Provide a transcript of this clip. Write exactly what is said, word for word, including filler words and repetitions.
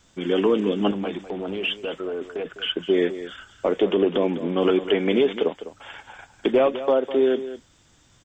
luni, nu numai de comuniști, dar cred că și de partidul domnului prim-ministru. Pe de altă parte,